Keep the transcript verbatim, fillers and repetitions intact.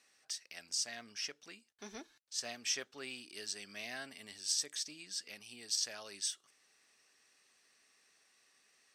and Sam Shipley. Mm-hmm. Sam Shipley is a man in his sixties, and he is Sally's